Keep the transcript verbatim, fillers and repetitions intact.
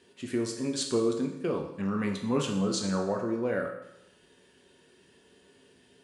She feels indisposed and ill, and remains motionless in her watery lair.